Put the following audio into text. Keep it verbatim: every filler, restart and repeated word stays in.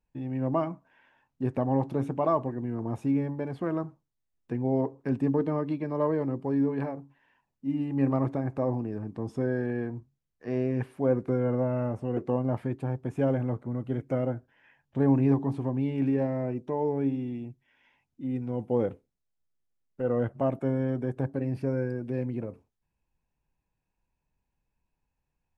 y mi mamá, y estamos los tres separados porque mi mamá sigue en Venezuela. Tengo el tiempo que tengo aquí que no la veo, no he podido viajar, y mi hermano está en Estados Unidos. Entonces es fuerte, de verdad, sobre todo en las fechas especiales en las que uno quiere estar reunido con su familia y todo, y, y no poder. Pero es parte de, de esta experiencia de, de emigrar.